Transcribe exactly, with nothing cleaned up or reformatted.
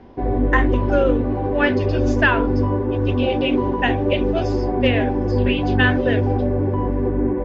And the girl pointed to the south, indicating that it was there the strange man lived.